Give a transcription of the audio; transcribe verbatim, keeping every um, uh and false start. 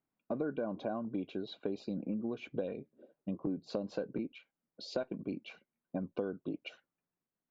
Other downtown beaches facing English Bay include Sunset Beach, Second Beach, and Third Beach.